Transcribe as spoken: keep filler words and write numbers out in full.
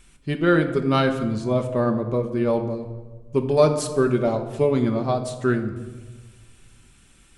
He buried the knife in his left arm above the elbow. The blood spurted out, flowing in a hot stream.